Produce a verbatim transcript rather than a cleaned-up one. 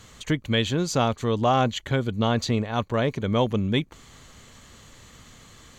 Strict measures after a large COVID nineteen outbreak at a Melbourne meat